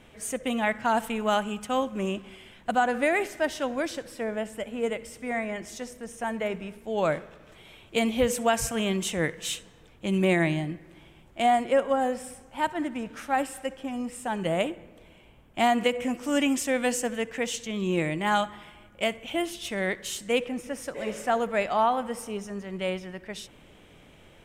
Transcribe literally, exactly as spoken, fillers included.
sipping our coffee while he told me about a very special worship service that he had experienced just the Sunday before in his Wesleyan church in Marion. And it was happened to be Christ the King Sunday and the concluding service of the Christian year. Now, at his church, they consistently celebrate all of the seasons and days of the Christian